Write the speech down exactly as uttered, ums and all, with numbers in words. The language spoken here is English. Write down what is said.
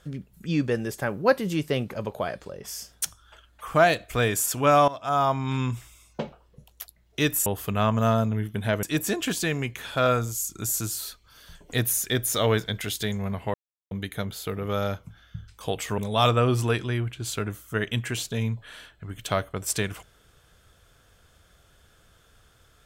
you, Ben, this time. What did you think of A Quiet Place? Quiet Place. Well, um, it's a phenomenon we've been having. It's interesting because this is, it's it's always interesting when a horror film becomes sort of a cultural. A lot of those lately, which is sort of very interesting. And we could talk about the state of